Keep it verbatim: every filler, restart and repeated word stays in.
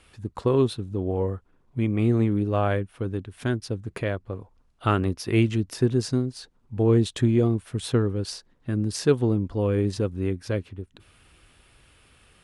To the close of the war, we mainly relied for the defense of the capital on its aged citizens, boys too young for service, and the civil employees of the executive.